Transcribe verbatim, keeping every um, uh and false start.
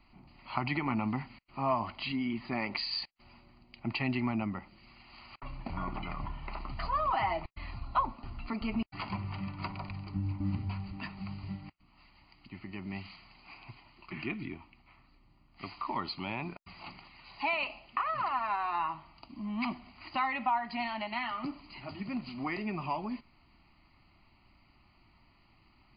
How'd you get my number? Oh, gee, thanks. I'm changing my number. Oh, no. Cloed! Oh, forgive me. You forgive me? Forgive you? Of course, man. Hey, ah! Sorry to barge in unannounced. Have you been waiting in the hallway?